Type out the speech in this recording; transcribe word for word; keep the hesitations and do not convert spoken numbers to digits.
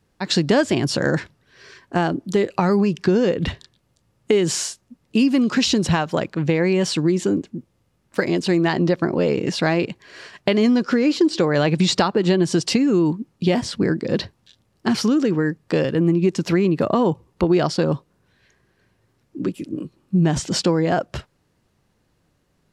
actually does answer, um, the, are we good? Is even Christians have like various reasons for answering that in different ways, right? And in the creation story, like if you stop at Genesis two, yes, we're good. Absolutely, we're good. And then you get to three and you go, oh, but we also, we can mess the story up.